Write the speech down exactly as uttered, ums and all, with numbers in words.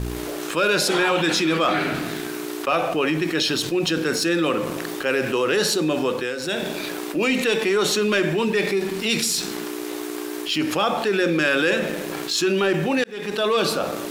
fără să le iau de cineva. Fac politică și spun cetățenilor care doresc să mă voteze, uite că eu sunt mai bun decât X. Și faptele mele sunt mai bune decât al ăsta.